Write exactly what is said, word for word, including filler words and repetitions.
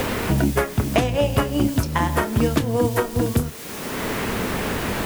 and I'm yours.